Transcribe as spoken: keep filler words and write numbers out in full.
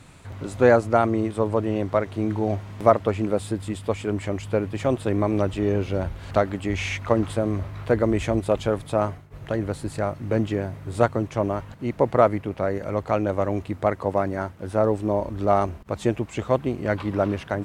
z dojazdami, z odwodnieniem parkingu. Wartość inwestycji sto siedemdziesiąt cztery tysiące i mam nadzieję, że tak gdzieś końcem tego miesiąca, czerwca, ta inwestycja będzie zakończona i poprawi tutaj lokalne warunki parkowania zarówno dla pacjentów przychodni, jak i dla mieszkańców.